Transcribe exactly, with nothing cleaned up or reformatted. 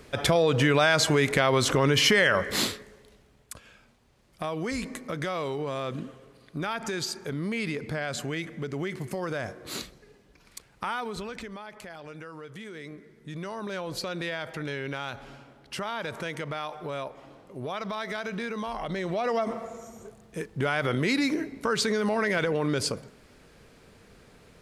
I told you last week I was going to share. A week ago, uh, not this immediate past week, but the week before that, I was looking at my calendar, reviewing. You normally on Sunday afternoon, I try to think about, well, what have I got to do tomorrow? I mean, what do I, do I have a meeting first thing in the morning? I didn't want to miss something.